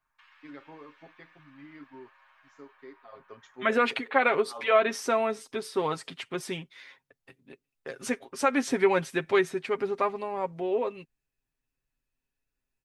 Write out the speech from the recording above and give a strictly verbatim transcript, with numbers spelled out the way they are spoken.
Confia comigo, não sei o que e tal. Então, tipo, Mas eu acho que, cara, os piores são essas pessoas que, tipo assim. Você, sabe, você viu antes e depois? Você, tipo, a pessoa tava numa boa.